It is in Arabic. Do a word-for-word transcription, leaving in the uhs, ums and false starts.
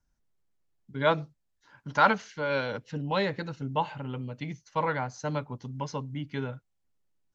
بجد. انت عارف، آه، في المية كده في البحر لما تيجي تتفرج على السمك وتتبسط بيه كده،